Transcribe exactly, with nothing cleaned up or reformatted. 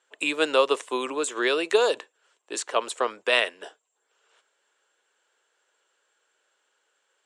even though the food was really good. This comes from Ben.